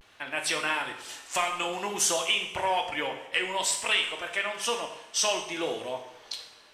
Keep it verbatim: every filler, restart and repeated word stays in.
nazionali fanno un uso improprio e uno spreco, perché non sono soldi loro,